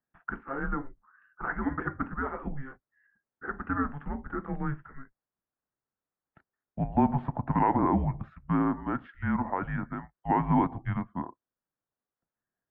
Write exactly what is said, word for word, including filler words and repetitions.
في كاس عالم. انا كمان بحب اتابعها قوي يعني، بحب اتابع البطولات بتاعتها لايف كمان. والله بص كنت بلعبها الاول بس ب- ما بقتش ليا روح عليها، فاهم؟ كنت بعوز وقت وكده ف